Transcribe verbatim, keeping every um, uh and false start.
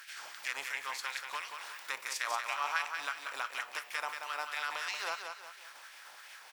Jennifer González Colón, de que se va a trabajar en las plantas que eran fuera de la medida